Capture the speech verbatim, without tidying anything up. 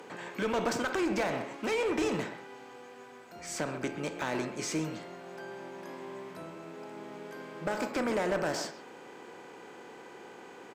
Lumabas na kayo dyan, ngayon din! Sambit ni Aling Ising. Bakit kami lalabas?